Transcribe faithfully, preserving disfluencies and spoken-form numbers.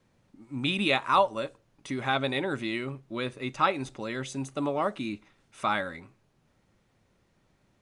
media outlet to have an interview with a Titans player since the Malarkey firing.